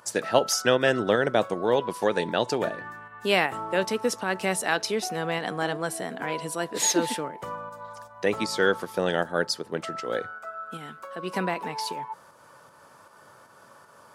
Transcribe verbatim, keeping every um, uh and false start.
that helps snowmen learn about the world before they melt away. Yeah, go take this podcast out to your snowman and let him listen. All right, his life is so short. Thank you, sir, for filling our hearts with winter joy. Yeah, hope you come back next year.